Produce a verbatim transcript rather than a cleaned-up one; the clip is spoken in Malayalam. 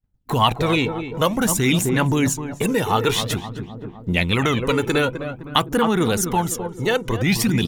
ക്വാർട്ടറിൽ നമ്മുടെ സെയിൽസ് നമ്പേഴ്സ് എന്നെ ആകർഷിച്ചു. ഞങ്ങളുടെ ഉൽപ്പന്നത്തിന് അത്തരമൊരു റെസ്പോൺസ് ഞാൻ പ്രതീക്ഷിച്ചിരുന്നില്ല.